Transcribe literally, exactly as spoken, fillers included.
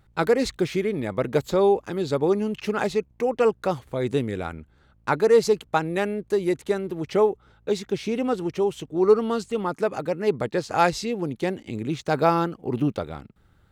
اگر أسۍ کٔشیٖرِ نٮ۪بر گژھو امہِ زبٲنۍ ہُنٛد چھُنہٕ اسہِ ٹوٹل کانٛہہ فٲیدٕ مِلان اگر أسۍ ییٚکہِ پننٮ۪ن تہٕ ییٚتہِ کٮ۪ن وٕچھو أسۍ کٔشیٖرِ منٛز وٕچھو سکوٗلن منٛز تہِ مطلب اگر نے بچس آسہِ ؤنکیٚن انگلش تگان اردوٗ تگان